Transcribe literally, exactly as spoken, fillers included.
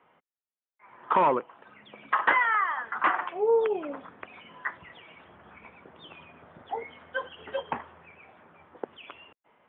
Call it. Ah! Ooh.